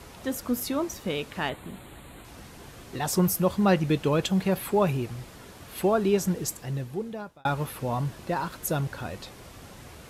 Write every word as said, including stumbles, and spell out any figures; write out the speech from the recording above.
Diskussionsfähigkeiten. Lass uns nochmal die Bedeutung hervorheben. Vorlesen ist eine wunderbare Form der Achtsamkeit.